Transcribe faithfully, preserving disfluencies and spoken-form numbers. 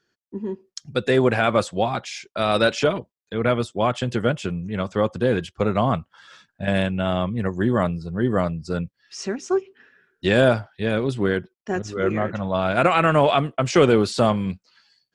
Mm-hmm. But they would have us watch uh, that show. They would have us watch Intervention, you know, throughout the day. They just put it on, and um, you know, reruns and reruns. And seriously, yeah, yeah, it was weird. That's was weird. weird. I'm not gonna lie. I don't. I don't know. I'm. I'm sure there was some